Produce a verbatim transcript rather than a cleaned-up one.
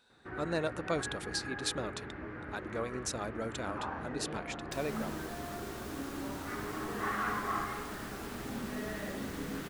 And then at the post office he dismounted, and going inside wrote out and dispatched a telegram.